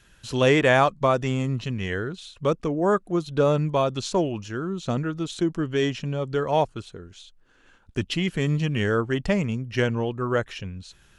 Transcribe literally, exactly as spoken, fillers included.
was laid out by the engineers, but the work was done by the soldiers under the supervision of their officers, the chief engineer retaining general directions.